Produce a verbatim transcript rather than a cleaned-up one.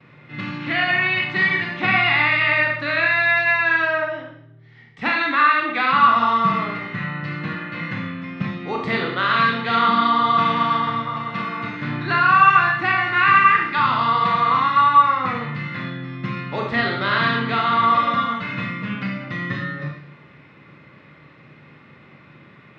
Carry it to the captain. Tell him I'm gone. Oh, tell him I'm gone. Lord, tell him I'm gone. Oh, tell him I'm gone.